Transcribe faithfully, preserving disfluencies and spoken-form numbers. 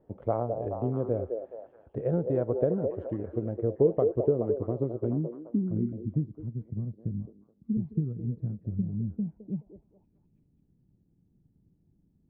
nogle klare øh, linjer der. Det andet, det er, hvordan man forstyrrer, for man kan jo både banke på døren, og man kan faktisk også ringe. Mm. Og i de fleste praktiske rådstemmer, det sker internt til hinanden. Ja, ja.